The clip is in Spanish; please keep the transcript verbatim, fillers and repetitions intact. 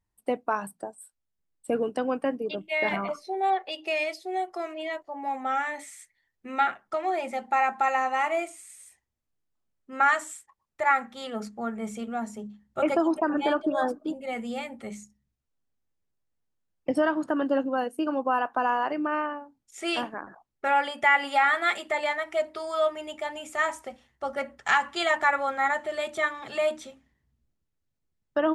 de pastas, según tengo entendido. Y que Pero, es una, y que es una comida como más, más, ¿cómo se dice? Para paladares más tranquilos, por decirlo así. Porque eso es justamente tiene lo que iba a unos decir. ingredientes. Eso era justamente lo que iba a decir, como para, para dar más. Sí, Ajá. pero la italiana, italiana que tú dominicanizaste, porque aquí la carbonara te le echan leche. Pero